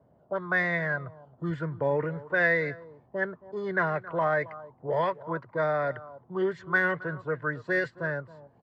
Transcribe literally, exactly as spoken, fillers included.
A man who's emboldened faith and Enoch-like walk with God moves mountains of resistance